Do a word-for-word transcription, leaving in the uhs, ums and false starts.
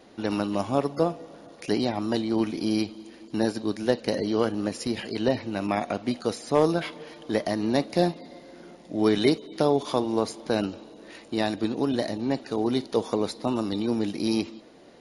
لما النهارده تلاقيه عمال يقول ايه؟ نسجد لك ايها المسيح الهنا مع ابيك الصالح لانك ولدت وخلصتنا. يعني بنقول لانك ولدت وخلصتنا من يوم الايه؟